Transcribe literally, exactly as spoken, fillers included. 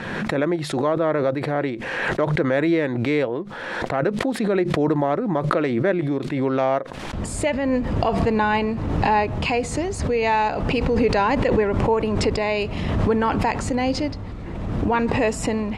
தலைமை சுகாதார அதிகாரி டாக்டர் மேரியன் கேல் தடுப்பூசிகளை போடுமாறு மக்களை வலியுறுத்தியுள்ளார். Seven of the nine uh, cases we are people who died that we're reporting today were not vaccinated. One person